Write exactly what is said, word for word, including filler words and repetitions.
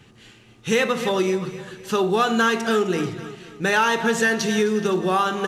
Here before you, for one night only, may I present to you the one